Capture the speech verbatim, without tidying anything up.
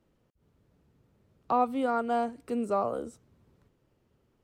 Aviana Gonzalez.